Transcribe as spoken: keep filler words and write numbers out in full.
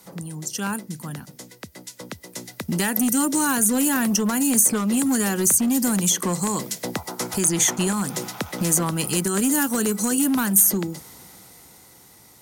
نیوز جلب می‌کنم. در دیدار با اعضای انجمن اسلامی مدرسین دانشگاه‌ها، پزشکیان، نظام اداری در قالب‌های منسوخ